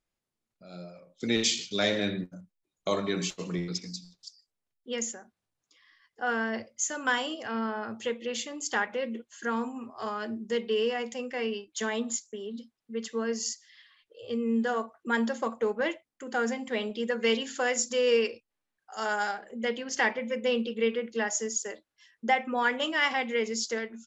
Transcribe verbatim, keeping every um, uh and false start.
uh, finish line in All India Institute of Medical Sciences? Yes, sir. Uh, so my uh, preparation started from uh, the day I think I joined Speed, which was in the month of October two thousand twenty, the very first day uh, that you started with the integrated classes, sir. That morning I had registered